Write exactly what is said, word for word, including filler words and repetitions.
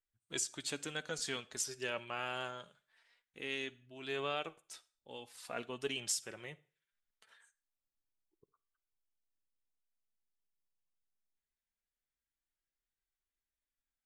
Escúchate una canción que se llama eh, Boulevard of algo Dreams, espérame.